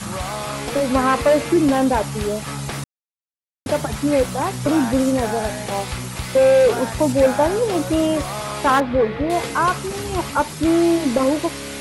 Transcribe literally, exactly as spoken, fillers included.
तो वहाँ पर उसकी नंद आती है, उसका पति होता है, थोड़ी बुरी नजर रखता है, तो उसको बोलता नहीं है कि सास बोलती है आपने अपनी बहू को